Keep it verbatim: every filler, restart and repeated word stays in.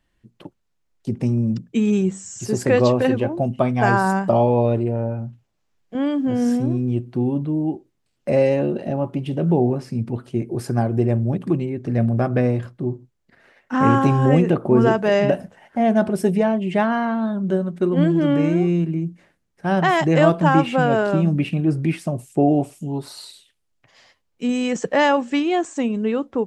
Tu- Que tem, que Isso, se isso você que eu ia te gosta de acompanhar a perguntar. história, Uhum. assim, e tudo, é, é uma pedida boa, assim, porque o cenário dele é muito bonito, ele é mundo aberto, ele tem Ai, muita mundo coisa. É, dá, aberto. é, dá pra você viajar andando pelo mundo Uhum. dele, sabe? Você É, eu derrota um bichinho aqui, tava. um bichinho ali, os bichos são fofos. Isso, é, eu vi assim no YouTube.